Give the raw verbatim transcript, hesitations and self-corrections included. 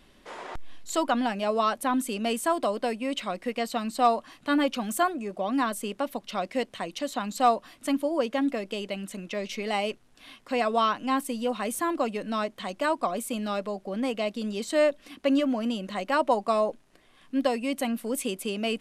蘇錦樑又話：暫時未收到對於裁決嘅上訴，但係重申，如果亞視不服裁決提出上訴，政府會根據既定程序處理。佢又話：亞視要喺三個月內提交改善內部管理嘅建議書，並要每年提交報告。咁對於政府遲遲未